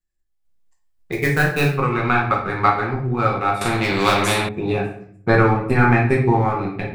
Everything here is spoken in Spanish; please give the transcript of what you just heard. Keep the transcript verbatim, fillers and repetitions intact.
Es que sabes que el problema de Mbappé, Mbappé es un jugadorazo individualmente ya, pero últimamente con